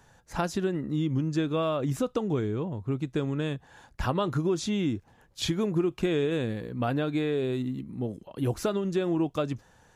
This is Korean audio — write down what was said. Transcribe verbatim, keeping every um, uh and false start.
사실은 이 문제가 있었던 거예요. 그렇기 때문에 다만 그것이 지금 그렇게 만약에 뭐 역사 논쟁으로까지